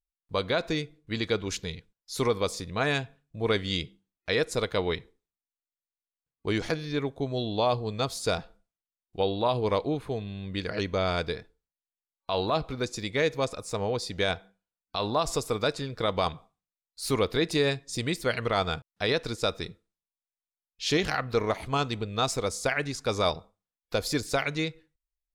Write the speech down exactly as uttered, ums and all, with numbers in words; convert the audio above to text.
Богатый, великодушный. Сура двадцать семь, Муравьи. Аят сороковой. «Ваюхаддирукумуллаху нафса, валлаху рауфум биль ибад». Аллах предостерегает вас от самого себя. Аллах сострадателен к рабам. Сура три, семейство Имрана. Аят тридцатый. Шейх Абдур-Рахман ибн Наср ас-Саади сказал: Тафсир Саади